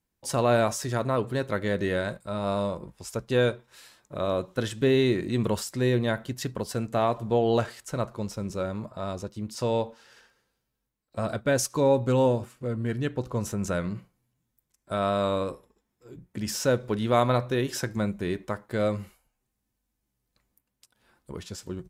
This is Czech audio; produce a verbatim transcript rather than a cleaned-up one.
celé asi žádná úplně tragédie. V podstatě tržby jim rostly o nějaký tři procenta, to bylo lehce nad konsenzem, zatímco E P S ko bylo mírně pod konsenzem. Když se podíváme na ty jejich segmenty, tak nebo ještě se